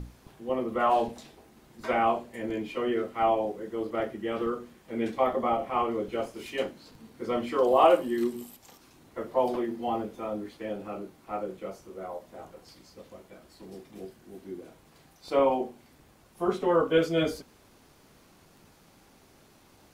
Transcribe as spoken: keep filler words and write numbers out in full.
one of the valves out and then show you how it goes back together, and then talk about how to adjust the shims. Because I'm sure a lot of you have probably wanted to understand how to how to adjust the valve tappets and stuff like that. So we'll we'll, we'll do that. So first order of business.